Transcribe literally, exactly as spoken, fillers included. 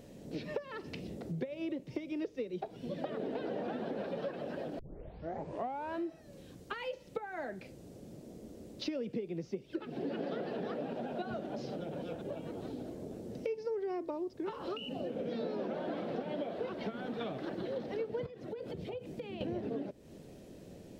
Baby pig in the city. um, iceberg. Chili pig in the city. Boat. Pigs don't drive boats, girl. Oh. Time up. Time's up. I mean, when it's with the pig thing.